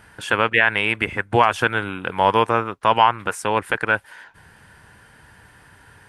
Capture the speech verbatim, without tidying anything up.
الشباب يعني ايه بيحبوه عشان الموضوع ده طبعا، بس هو الفكرة